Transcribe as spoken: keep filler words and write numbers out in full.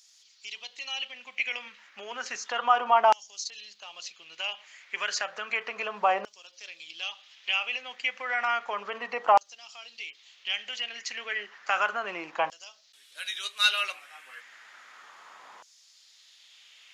ഇരുപത്തിനാല് പെൺകുട്ടികളും മൂന്ന് സിസ്റ്റർമാരുമാണ് ആ ഹോസ്റ്റലിൽ താമസിക്കുന്നത്. ഇവർ ശബ്ദം കേട്ടെങ്കിലും ഭയന്ന് പുറത്തിറങ്ങിയില്ല. രാവിലെ നോക്കിയപ്പോഴാണ് കോൺവെന്റിന്റെ പ്രാർത്ഥനാ ഹാളിന്റെ രണ്ടു ജനൽച്ചില്ലുകൾ തകർന്ന നിലയിൽ കണ്ടത്. ഇരുപത്തിനാലോളം